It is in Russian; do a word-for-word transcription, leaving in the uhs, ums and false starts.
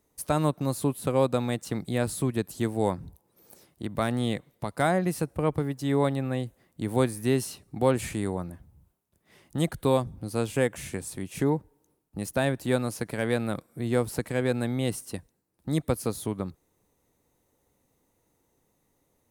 станут на суд с родом этим и осудят его, ибо они покаялись от проповеди Иониной, и вот здесь больше Ионы. Никто, зажегший свечу, не ставит ее, на сокровенном, ее в сокровенном месте, ни под сосудом,